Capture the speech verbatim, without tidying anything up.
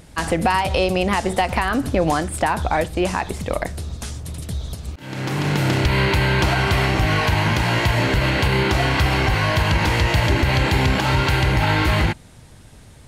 Sponsored by amy and happies dot com, your one-stop R C hobby store.